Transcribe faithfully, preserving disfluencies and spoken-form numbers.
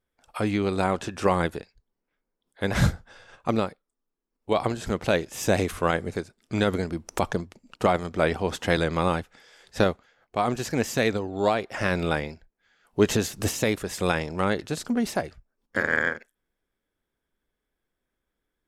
are you allowed to drive in? And I'm like, well, I'm just going to play it safe, right? Because I'm never going to be fucking driving a bloody horse trailer in my life. So, but I'm just going to say the right-hand lane, which is the safest lane, right? Just going to be safe.